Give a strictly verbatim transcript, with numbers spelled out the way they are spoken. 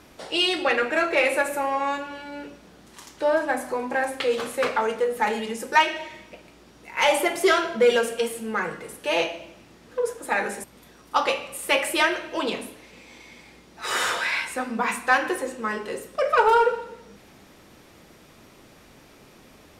Y bueno, creo que esas son todas las compras que hice ahorita en Sally Beauty Supply, a excepción de los esmaltes, que vamos a pasar a los esmaltes. Ok, sección uñas. Uf, son bastantes esmaltes, por favor.